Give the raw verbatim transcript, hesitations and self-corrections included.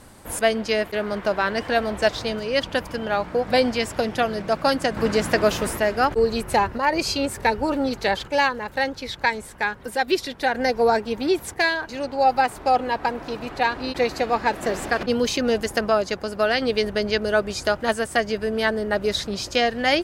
Będzie remontowanych. Remont zaczniemy jeszcze w tym roku. Będzie skończony do końca dwudziestego szóstego. Ulica Marysińska, Górnicza, Szklana, Franciszkańska, Zawiszy Czarnego, Łagiewnicka, Źródłowa, Sporna, Pankiewicza i częściowo Harcerska. Nie musimy występować o pozwolenie, więc będziemy robić to na zasadzie wymiany nawierzchni ściernej.